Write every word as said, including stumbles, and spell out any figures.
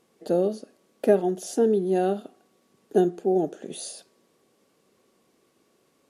quatorze, quarante-cinq milliards d'impôts en plus.